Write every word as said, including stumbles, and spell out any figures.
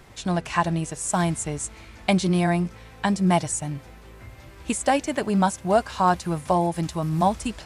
National Academies of Sciences, Engineering, and Medicine. He stated that we must work hard to evolve into a multi